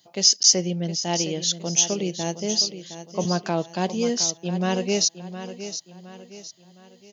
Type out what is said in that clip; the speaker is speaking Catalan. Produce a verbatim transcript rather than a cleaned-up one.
roques sedimentàries consolidades com a calcàries i margues.